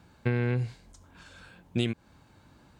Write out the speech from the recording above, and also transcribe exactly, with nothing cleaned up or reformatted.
嗯，你